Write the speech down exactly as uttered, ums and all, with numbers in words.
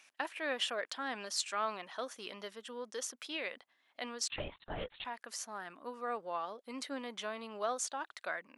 After a short time, the strong and healthy individual disappeared and was traced by its track of slime over a wall into an adjoining well-stocked garden.